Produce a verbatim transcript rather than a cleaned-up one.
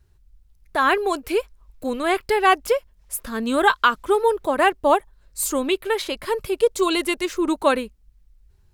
তার মধ্যে কোনো একটা রাজ্যে স্থানীয়রা আক্রমণ করার পর শ্রমিকরা সেখান থেকে চলে যেতে শুরু করে।